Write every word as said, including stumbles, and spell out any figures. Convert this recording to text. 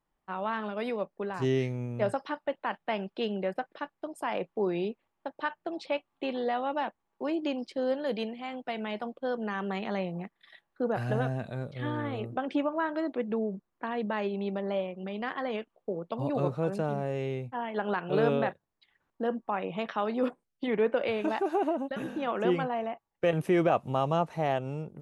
เวลาว่างแล้วก็อยู่กับกุหลาบจริงเดี๋ยวสักพักไปตัดแต่งกิ่งเดี๋ยวสักพักต้องใส่ปุ๋ยสักพักต้องเช็คดินแล้วว่าแบบอุ้ยดินชื้นหรือดินแห้งไปไหมต้องเพิ่มน้ำไหมอะไรอย่างเงี้ยคือแบบอ่าแล้วแบบเออเออใช่บางทีว่างๆก็จะไปดูใต้ใบมีแมลงไหมนะอะไรอย่างเงี้ยโหต้ออ๋องอยู่กับเขาเออเข้าใจจริงๆใช่หลังเออ ๆเริ่มแบบเริ่มปล่อยให้เขาอยู่อยู่ด้วยตัวเองแล้วเริ่มเหี่ยว จเริ่ริงมอะไรแล้วเป็นฟิลแบบมาม่าแพน